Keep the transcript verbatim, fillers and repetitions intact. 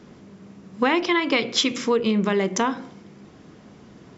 Where can I get cheap food in Valletta?